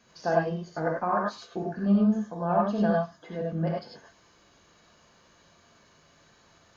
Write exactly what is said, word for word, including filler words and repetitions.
Sides are arched openings large enough to admit